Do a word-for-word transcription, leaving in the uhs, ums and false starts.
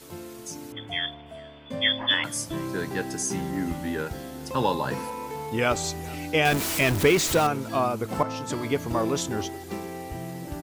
to get to see you via Telelife. Yes, and and based on uh, the questions that we get from our listeners,